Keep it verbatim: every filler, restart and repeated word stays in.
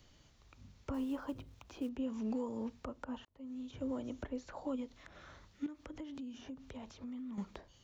поехать тебе в голову пока что ничего не происходит ну подожди еще пять минут